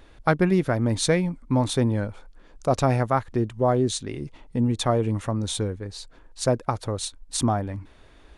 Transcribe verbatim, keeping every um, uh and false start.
I believe I may say, Monseigneur, that I have acted wisely in retiring from the service, said Athos, smiling.